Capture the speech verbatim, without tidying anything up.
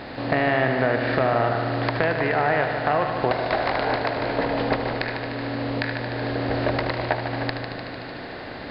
And I've uh, fed the I F output